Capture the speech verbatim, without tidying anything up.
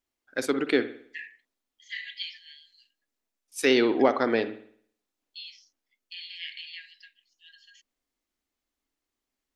É sobre o quê? Sabe o Jason Momoa? Sei, o o Aquaman. Isso. Ele é, ele é o ator principal dessa série.